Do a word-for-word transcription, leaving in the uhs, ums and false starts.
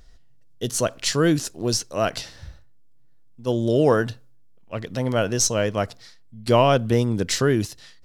it's like truth was like the Lord, like think about it this way, like God being the truth